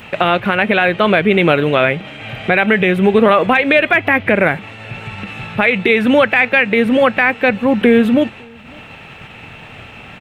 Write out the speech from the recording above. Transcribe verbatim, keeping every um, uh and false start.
आ, खाना खिला देता हूँ, मैं भी नहीं मर दूंगा भाई। मैंने अपने डेज़मो को थोड़ा, भाई मेरे पे अटैक कर रहा है भाई। डेज़मो अटैक कर, डेज़मो अटैक कर ब्रो, डेज़मो